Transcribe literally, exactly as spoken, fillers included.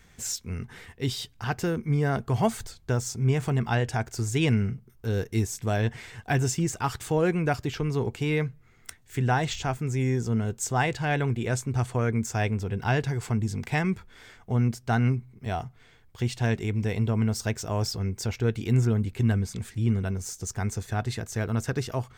Ich hatte mir gehofft, dass mehr von dem Alltag zu sehen äh, ist, weil als es hieß acht Folgen, dachte ich schon so, okay, vielleicht schaffen sie so eine Zweiteilung. Die ersten paar Folgen zeigen so den Alltag von diesem Camp und dann, ja, bricht halt eben der Indominus Rex aus und zerstört die Insel und die Kinder müssen fliehen und dann ist das Ganze fertig erzählt. Und das hätte ich auch